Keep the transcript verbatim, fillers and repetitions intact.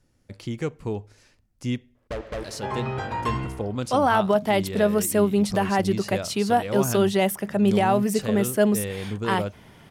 kigger på de Olá, boa tarde para você, ouvinte da Rádio Educativa. Eu sou Jéssica Camille Alves e começamos a